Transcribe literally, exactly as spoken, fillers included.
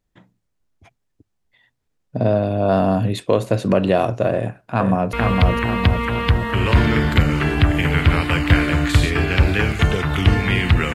Eh, risposta sbagliata è Amazon. Amazon, Amazon, Amazon. Long ago, in another galaxy, there lived a gloomy road.